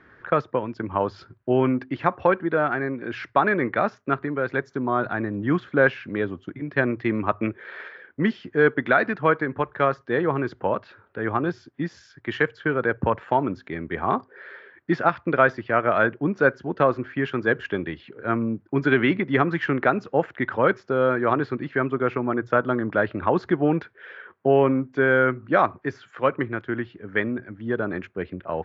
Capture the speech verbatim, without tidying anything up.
Podcast bei uns im Haus. Und ich habe heute wieder einen spannenden Gast, nachdem wir das letzte Mal einen Newsflash mehr so zu internen Themen hatten. Mich äh, begleitet heute im Podcast der Johannes Port. Der Johannes ist Geschäftsführer der Portformance GmbH, ist achtunddreißig Jahre alt und seit zweitausendvier schon selbstständig. Ähm, unsere Wege, die haben sich schon ganz oft gekreuzt. Der Johannes und ich, wir haben sogar schon mal eine Zeit lang im gleichen Haus gewohnt. Und äh, ja, es freut mich natürlich, wenn wir dann entsprechend auch